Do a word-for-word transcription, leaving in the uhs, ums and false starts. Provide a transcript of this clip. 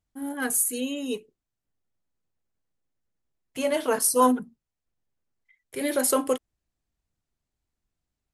Ah, sí, tienes razón. Tienes razón.